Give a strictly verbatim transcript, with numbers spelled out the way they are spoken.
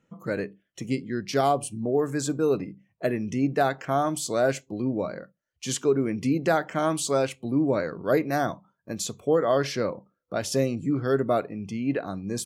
credit to get your jobs more visibility at Indeed.com slash Blue Wire. Just go to Indeed.com slash Blue Wire right now and support our show by saying you heard about Indeed on this